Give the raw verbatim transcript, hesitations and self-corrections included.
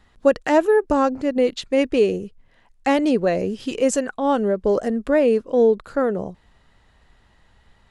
Whatever Bogdanich may be, anyway, he is an honorable and brave old colonel.